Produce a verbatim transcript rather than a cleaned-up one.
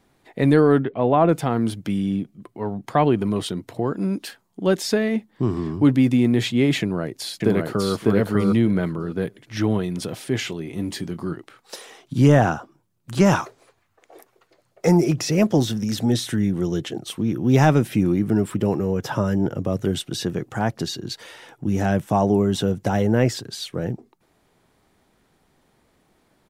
And there would a lot of times be, or probably the most important, let's say, mm-hmm. would be the initiation rites that rights occur for that every occur. new member that joins officially into the group. Yeah, yeah. And examples of these mystery religions, we, we have a few, even if we don't know a ton about their specific practices. We have followers of Dionysus, right?